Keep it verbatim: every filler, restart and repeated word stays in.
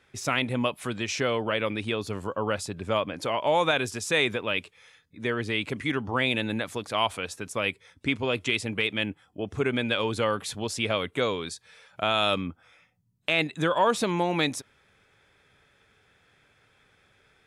signed him up for this show right on the heels of Arrested Development. So all that is to say that, like, there is a computer brain in the Netflix office that's like, people like Jason Bateman, we'll put him in the Ozarks, we'll see how it goes. Um, and there are some moments